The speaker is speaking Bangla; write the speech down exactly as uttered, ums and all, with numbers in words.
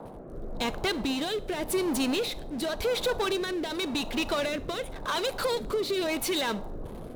একটা বিরল প্রাচীন জিনিস যথেষ্ট পরিমাণ দামে বিক্রি করার পর আমি খুব খুশি হয়েছিলাম।